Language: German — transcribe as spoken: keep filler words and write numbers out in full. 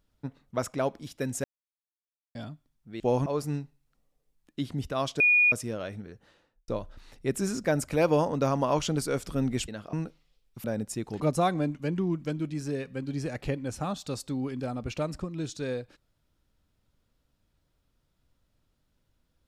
was glaube ich denn selbst, ja. Von außen ich mich darstelle, was ich erreichen will. So, jetzt ist es ganz clever und da haben wir auch schon des Öfteren gespielt nach an für deine Zielgruppe. Ich wollte gerade sagen, wenn, wenn, du, wenn, du diese, wenn du diese Erkenntnis hast, dass du in deiner Bestandskundenliste